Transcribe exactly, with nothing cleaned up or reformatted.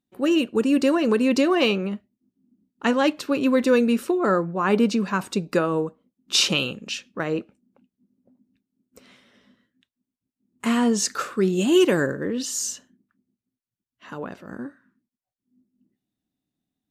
wait, what are you doing? What are you doing? I liked what you were doing before. Why did you have to go change, right? As creators, however,